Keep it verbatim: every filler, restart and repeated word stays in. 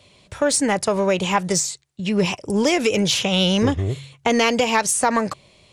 person that's overweight have this, you live in shame, mm-hmm. and then to have someone